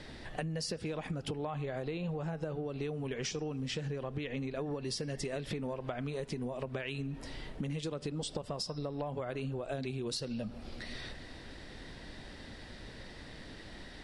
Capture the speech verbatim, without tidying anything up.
النسفي رحمة الله عليه. وهذا هو اليوم العشرون من شهر ربيع الأول سنة ألف وأربعمائة وأربعين من هجرة المصطفى صلى الله عليه وآله وسلم.